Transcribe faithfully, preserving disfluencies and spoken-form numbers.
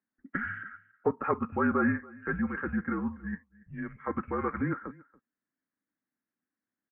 حط حبة مية بقى ايه، خليهم يخليه كده، بص ايه، حبة مية مغلية